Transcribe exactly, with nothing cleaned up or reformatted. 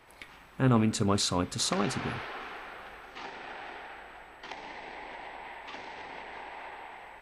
And I'm into my side to sides again.